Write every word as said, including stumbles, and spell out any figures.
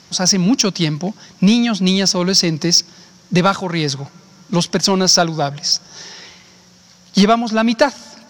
hace mucho tiempo, niños, niñas, adolescentes de bajo riesgo, las personas saludables. Llevamos la mitad,